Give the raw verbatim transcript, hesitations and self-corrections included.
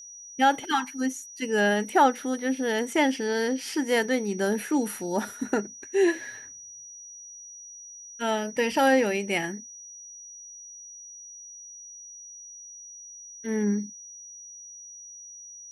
要跳出这个，跳出就是现实世界对你的束缚。嗯，对，稍微有一点。嗯。